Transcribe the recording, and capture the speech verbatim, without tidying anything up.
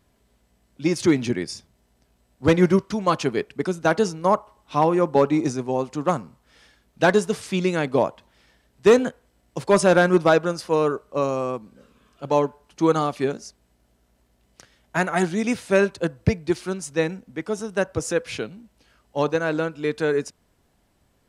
leads to injuries when you do too much of it, because that is not how your body is evolved to run. That is the feeling I got. Then, of course, I ran with Vibrance for uh, about two and a half years. And I really felt a big difference then because of that perception. Or then I learned later, it's